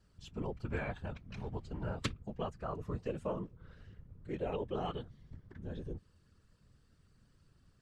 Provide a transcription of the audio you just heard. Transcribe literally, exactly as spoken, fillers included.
spullen op te bergen. Bijvoorbeeld een uh, oplaadkabel voor je telefoon. Kun je daar opladen. Daar zit een